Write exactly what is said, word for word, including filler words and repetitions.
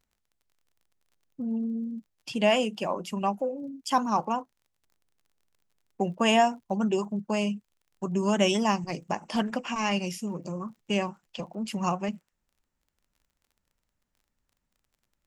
Ừm, thì đấy kiểu chúng nó cũng chăm học lắm. Cùng quê á, có một đứa cùng quê, một đứa đấy là ngày bạn thân cấp hai ngày xưa của tớ, kiểu kiểu cũng trùng hợp ấy.